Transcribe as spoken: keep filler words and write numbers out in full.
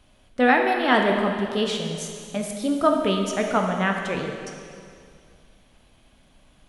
There are many other complications, and skin complaints are common after it.